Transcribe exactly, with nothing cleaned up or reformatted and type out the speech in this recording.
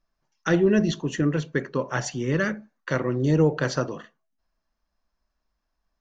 Hay una discusión respecto a si era carroñero o cazador.